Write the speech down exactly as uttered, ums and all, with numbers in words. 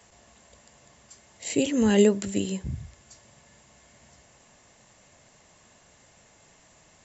фильмы о любви